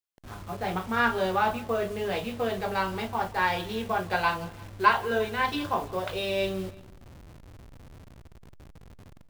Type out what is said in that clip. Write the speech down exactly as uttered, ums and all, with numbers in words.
เข้าใจมากๆเลยว่าพี่เฟิร์นเหนื่อยพี่เฟิร์นกำลังไม่พอใจที่บอลกำลังละเลยหน้าที่ของตัวเอง